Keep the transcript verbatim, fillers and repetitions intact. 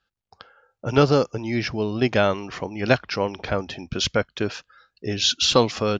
Another unusual ligand from the electron counting perspective is sulfur